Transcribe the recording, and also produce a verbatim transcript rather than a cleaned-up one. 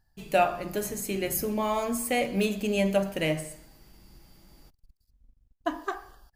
Listo, entonces si le sumo once, mil quinientos tres.